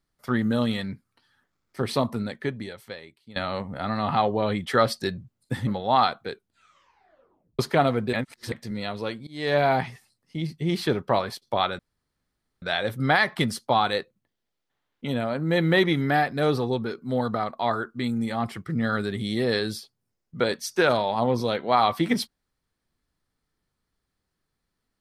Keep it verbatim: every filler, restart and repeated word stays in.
three million for something that could be a fake. You know, I don't know how well he trusted him a lot, but it was kind of a dent to me. I was like, yeah, he, he should have probably spotted that. If Matt can spot it, you know, and maybe Matt knows a little bit more about art, being the entrepreneur that he is, but still, I was like, wow, if he can